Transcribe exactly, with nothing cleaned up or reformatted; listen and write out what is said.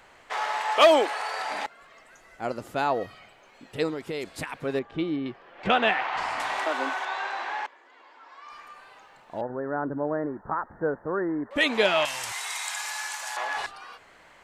Boom! Out of the foul. Taylor McCabe, top of the key, connects. Seven. All the way around to Mulaney, pops a three, bingo!